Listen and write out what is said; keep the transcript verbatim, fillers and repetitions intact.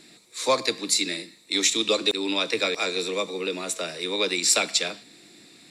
foarte puține. Eu știu doar de un O A T care a rezolvat problema asta. E vorba de Isaccea.